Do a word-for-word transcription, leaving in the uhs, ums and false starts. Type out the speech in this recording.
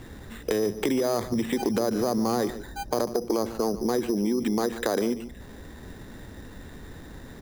é, criar dificuldades a mais para a população mais humilde, mais carente.